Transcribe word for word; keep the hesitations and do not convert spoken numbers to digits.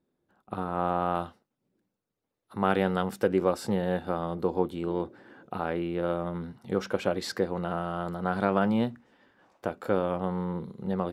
A Marian nám vtedy vlastne dohodil aj Jožka Šarišského na, na nahrávanie, tak um, nemali